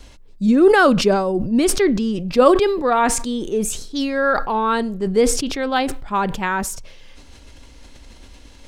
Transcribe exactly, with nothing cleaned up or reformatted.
You know Joe, Mister D, Joe Dombrowski is here on the This Teacher Life podcast.